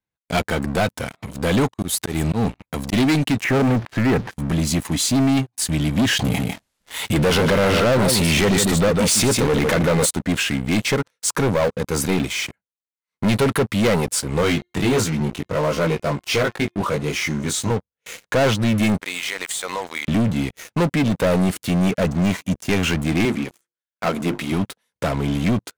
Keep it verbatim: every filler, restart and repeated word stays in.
А когда-то, в далекую старину, в деревеньке Черный Цвет вблизи Фусимии цвели вишни. И даже горожане съезжались туда и сетовали, когда наступивший вечер скрывал это зрелище. Не только пьяницы, но и трезвенники провожали там чаркой уходящую весну. Каждый день приезжали все новые люди, но пили-то они в тени одних и тех же деревьев. А где пьют, там и льют.